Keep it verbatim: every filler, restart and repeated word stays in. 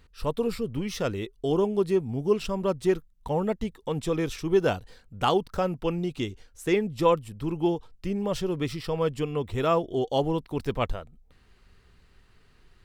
সতেরোশো দুই সালে ঔরঙ্গজেব মুঘল সাম্রাজ্যের কর্ণাটিক অঞ্চলের সুবেদার দাউদ খান পন্নীকে সেন্ট জর্জ দুর্গ তিন মাসেরও বেশি সময়ের জন্য ঘেরাও ও অবরোধ করতে পাঠান।